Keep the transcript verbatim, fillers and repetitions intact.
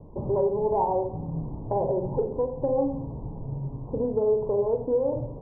labeled as a picture stamp. To be very clear here,